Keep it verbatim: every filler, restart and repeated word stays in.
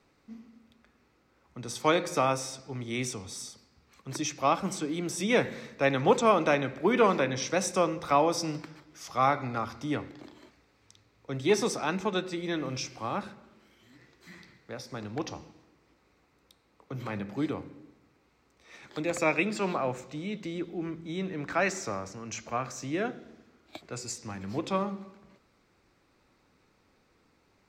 Und das Volk saß um Jesus. Und sie sprachen zu ihm, siehe, deine Mutter und deine Brüder und deine Schwestern draußen fragen nach dir. Und Jesus antwortete ihnen und sprach, wer ist meine Mutter und meine Brüder? Und er sah ringsum auf die, die um ihn im Kreis saßen und sprach, siehe, das ist meine Mutter